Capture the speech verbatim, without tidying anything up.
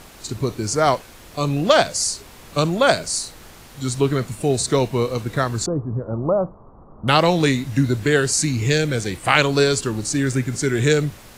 to put this out, unless, unless, just looking at the full scope of, of the conversation here, unless not only do the Bears see him as a finalist or would seriously consider him